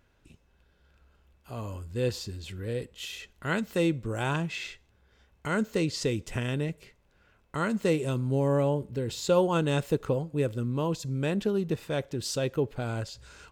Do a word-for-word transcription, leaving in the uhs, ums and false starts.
Oh, this is rich. Aren't they brash? Aren't they satanic? Aren't they immoral? They're so unethical. We have the most mentally defective psychopaths